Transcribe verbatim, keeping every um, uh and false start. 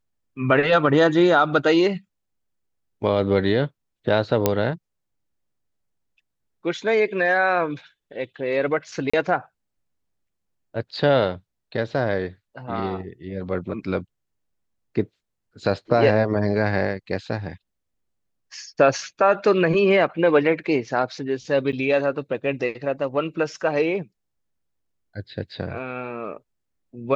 बढ़िया बढ़िया जी, आप बताइए। बहुत बढ़िया। क्या सब हो रहा है? कुछ नहीं, एक नया एक एयरबड्स लिया था। अच्छा। कैसा है ये हाँ। ईयरबड? मतलब कित सस्ता ये है, महंगा है, कैसा है? सस्ता तो नहीं है, अपने बजट के हिसाब से। जैसे अभी लिया था तो पैकेट देख रहा था, वन प्लस का है ये। अच्छा अच्छा।